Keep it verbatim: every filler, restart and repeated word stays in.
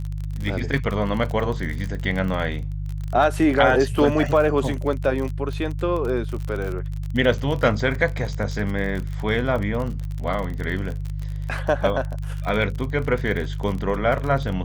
Dijiste, y perdón, no me acuerdo si dijiste quién ganó ahí. Ah, sí, ah, estuvo muy parejo, cincuenta y uno por ciento eh, superhéroe. Mira, estuvo tan cerca que hasta se me fue el avión. Wow, increíble. A, a ver, ¿tú qué prefieres? ¿Controlar las emociones